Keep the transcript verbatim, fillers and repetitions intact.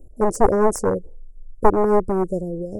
And she answered, It may be that I will.